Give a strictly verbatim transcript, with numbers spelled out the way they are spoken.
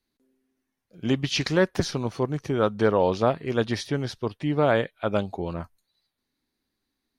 Le biciclette sono fornite da De Rosa e la gestione sportiva è ad Ancona.